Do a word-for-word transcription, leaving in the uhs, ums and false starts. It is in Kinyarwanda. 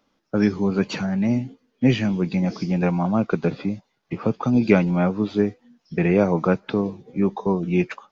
babihuza cyane n'ijambo rya nyakwigendera Muammar Gaddafi rifatwa nk'irya nyuma yavuze mbere yaho gato y'uko yicwa